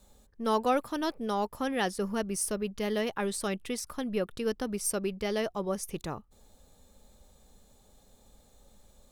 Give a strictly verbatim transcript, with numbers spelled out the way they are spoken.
নগৰখনত নখন ৰাজহুৱা বিশ্ববিদ্যালয় আৰু ছয়ত্ৰিছখন ব্যক্তিগত বিশ্ববিদ্যালয় অৱস্থিত।